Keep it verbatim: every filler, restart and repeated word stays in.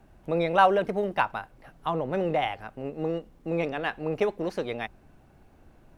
มึงยังเล่าเรื่องที่พุ่งกลับอ่ะเอาหนมให้มึงแดกครับมึงมึงมึงอย่างนั้นอ่ะมึงคิดว่ากูรู้สึกยังไง